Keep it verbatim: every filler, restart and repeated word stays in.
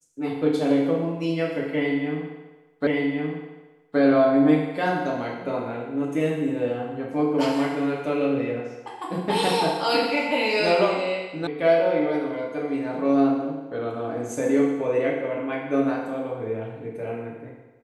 Me escucharé como un niño pequeño, pequeño, pero a mí me encanta McDonald's, no tienes ni idea. Yo puedo comer McDonald's todos los días. Ok, No lo, ok. no es caro y bueno, voy a terminar rodando, pero no, en serio podría comer McDonald's todos los días, literalmente.